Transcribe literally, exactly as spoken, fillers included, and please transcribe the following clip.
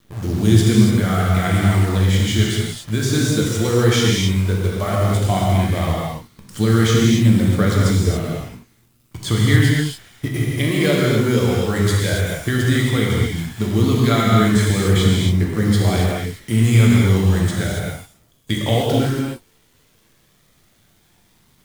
the wisdom of God guiding our relationships. This is the flourishing that the Bible is talking about. Flourishing in the presence of God. So here's, any other will brings death. Here's the equation. The will of God brings flourishing. It brings life. Any other will brings death. The ultimate